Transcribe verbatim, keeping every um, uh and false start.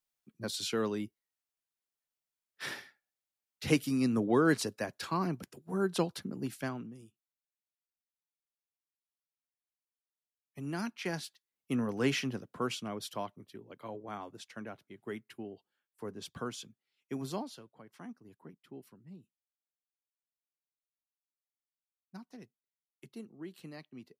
necessarily taking in the words at that time, but the words ultimately found me. And not just in relation to the person I was talking to, like, oh, wow, this turned out to be a great tool for this person. It was also, quite frankly, a great tool for me. Not that it, it didn't reconnect me to